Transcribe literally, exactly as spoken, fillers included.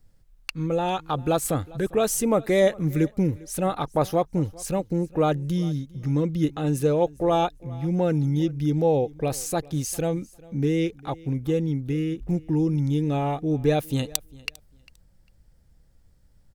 Mla ablasan bekura sima ke mvlekun sran akpaswakun sran kun kura di juman bie anze okura yuma ninye bie mo kura saki sran me akunugeni be kun klo ninye nga o be afien.